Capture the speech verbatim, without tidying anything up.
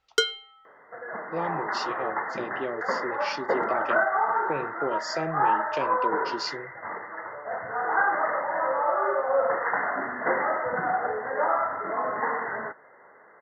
拉姆齐号在第二次世界大战共获三枚战斗之星。